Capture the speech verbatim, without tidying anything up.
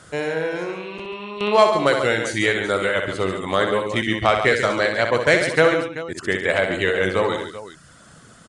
And welcome, my friends, to yet another episode of the Mind On T V podcast. I'm Matt Apple. Thanks for coming. It's great to have you here, as always.